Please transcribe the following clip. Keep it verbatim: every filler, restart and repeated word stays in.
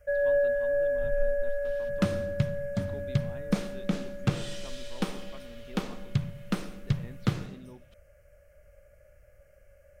van zijn handen, maar uh, daar staat dan toch Jacoby Myers in de buurt, kan die bal opvangen en heel makkelijk de eindzone inloopt.